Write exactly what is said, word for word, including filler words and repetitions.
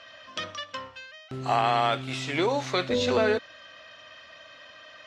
А Киселев – это человек.